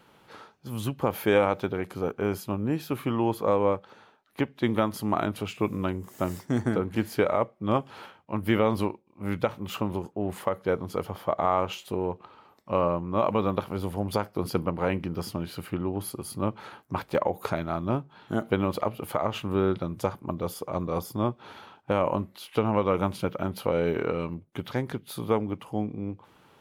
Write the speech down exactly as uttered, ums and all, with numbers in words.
Super fair, hat er direkt gesagt. Es ist noch nicht so viel los, aber gib dem Ganzen mal ein, zwei Stunden, dann, dann, dann geht's hier ab, ne? Und wir waren so, wir dachten schon so, oh fuck, der hat uns einfach verarscht, so. Ähm, ne? Aber dann dachten wir so, warum sagt er uns denn beim Reingehen, dass noch nicht so viel los ist, ne? Macht ja auch keiner, ne? Ja. Wenn er uns ab- verarschen will, dann sagt man das anders, ne? Ja, und dann haben wir da ganz nett ein, zwei ähm, Getränke zusammen getrunken.